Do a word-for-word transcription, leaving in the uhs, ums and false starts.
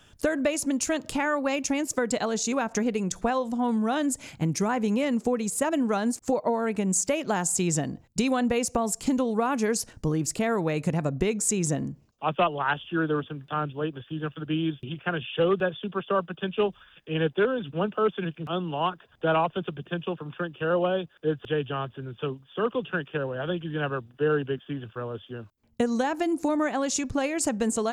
Third baseman Trent Carraway transferred to L S U after hitting twelve home runs and driving in forty-seven runs for Oregon State last season. D one Baseball's Kendall Rogers believes Carraway could have a big season. I thought last year there were some times late in the season for the Bees. He kind of showed that superstar potential. And if there is one person who can unlock that offensive potential from Trent Carraway, it's Jay Johnson. And so circle Trent Carraway. I think he's going to have a very big season for L S U. Eleven former L S U players have been selected